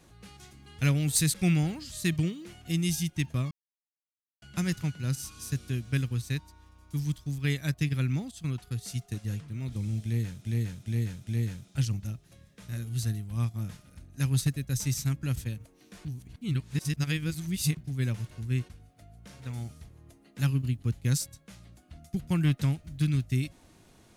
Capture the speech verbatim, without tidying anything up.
Alors on sait ce qu'on mange, c'est bon, et n'hésitez pas à mettre en place cette belle recette que vous trouverez intégralement sur notre site directement dans l'onglet onglet, onglet, onglet, agenda. Euh, vous allez voir, euh, la recette est assez simple à faire. Vous pouvez la retrouver dans la rubrique podcast pour prendre le temps de noter